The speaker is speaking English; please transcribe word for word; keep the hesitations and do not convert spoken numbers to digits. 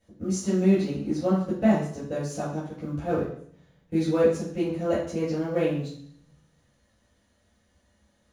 Mister Moody is one of the best of those South African poets whose works have been collected and arranged